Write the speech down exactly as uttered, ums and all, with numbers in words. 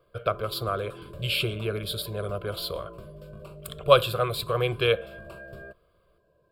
libertà personale di scegliere di sostenere una persona. Poi ci saranno sicuramente